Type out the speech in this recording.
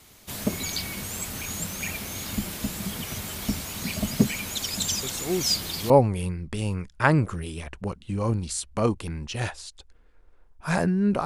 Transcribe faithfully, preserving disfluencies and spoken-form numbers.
It's also wrong in being angry at what you only spoke in jest, and